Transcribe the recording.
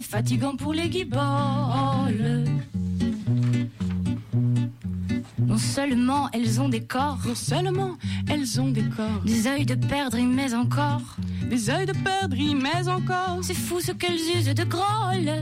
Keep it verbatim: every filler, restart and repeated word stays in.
Fatigant pour les guiboles. Non seulement elles ont des corps, non seulement elles ont des corps, des œils de perdrix mais encore, des œils de perdrix mais encore. C'est fou ce qu'elles usent de grolles.